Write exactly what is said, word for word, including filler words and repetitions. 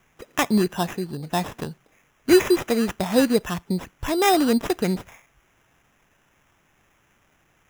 at Newcastle University. Lucy studies behaviour patterns primarily in chickens